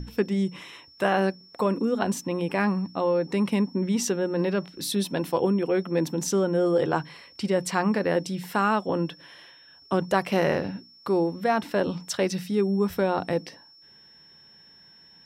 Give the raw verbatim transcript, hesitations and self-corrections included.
fordi der går en udrensning i gang, og den kan enten vise sig ved, at man netop synes, man får ondt i ryggen, mens man sidder ned, eller de der tanker der, de farer rundt. Og der kan gå i hvert fald tre til fire uger før, at